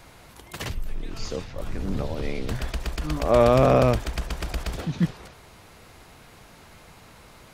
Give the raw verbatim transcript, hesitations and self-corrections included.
He's so fucking annoying. Uh.